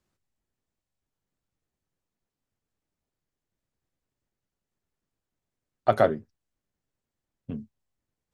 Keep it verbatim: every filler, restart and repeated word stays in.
明るい。うん。